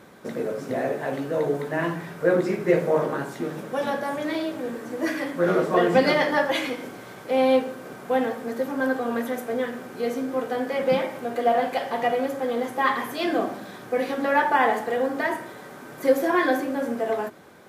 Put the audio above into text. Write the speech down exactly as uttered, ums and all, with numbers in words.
Pero sí ha, ha habido una, podemos decir, deformación. Bueno, también hay bueno, los jóvenes. Bueno, eh, bueno, me estoy formando como maestra de español y es importante ver lo que la Real Academia Española está haciendo. Por ejemplo, ahora para las preguntas se usaban los signos de interrogación.